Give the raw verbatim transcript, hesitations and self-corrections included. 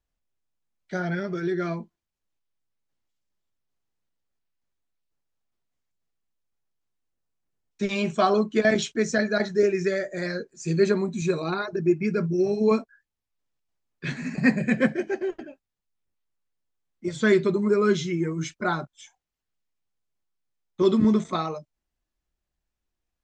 Caramba, legal. Sim, falam que a especialidade deles é, é cerveja muito gelada, bebida boa. Isso aí, todo mundo elogia os pratos. Todo mundo fala.